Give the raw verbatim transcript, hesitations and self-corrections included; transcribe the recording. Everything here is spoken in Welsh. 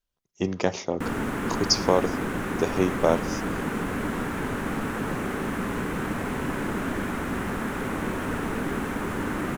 Ungellog, Chwitffordd, Deheubarth.